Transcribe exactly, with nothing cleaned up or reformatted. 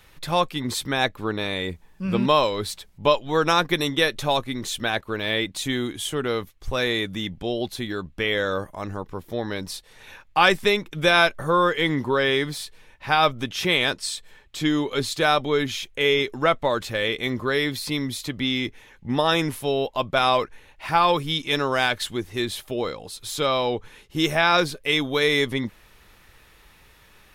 Talking Smack Renee mm-hmm. the most, but we're not going to get Talking Smack Renee to sort of play the bull to your bear on her performance. I think that her and Graves have the chance to establish a repartee, and Graves seems to be mindful about how he interacts with his foils. So he has a way of